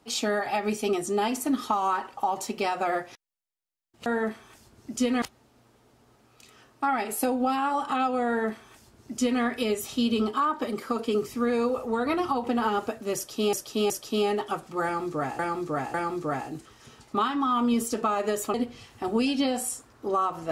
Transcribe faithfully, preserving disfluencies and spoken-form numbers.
Make sure everything is nice and hot all together for dinner. All right, so while our dinner is heating up and cooking through, we're going to open up this can, can, can of brown bread, brown bread, brown bread. My mom used to buy this one, and we just love this.